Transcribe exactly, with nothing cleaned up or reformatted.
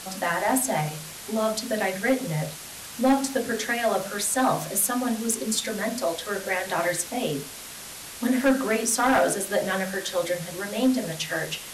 Loved that essay, loved that I'd written it, loved the portrayal of herself as someone who was instrumental to her granddaughter's faith. One of her great sorrows is that none of her children had remained in the church,